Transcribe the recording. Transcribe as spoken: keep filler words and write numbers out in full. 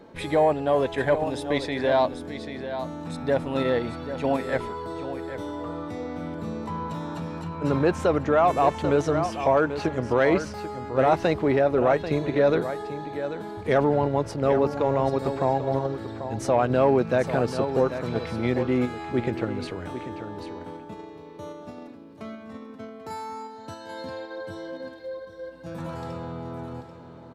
keeps you going to know that you're helping the species out. It's definitely a joint effort. In the midst of a drought, optimism is hard to embrace, but I think we have the right team together. Everyone wants to know what's going on with the pronghorn, and so I know with that kind of support from the community, we can turn this around.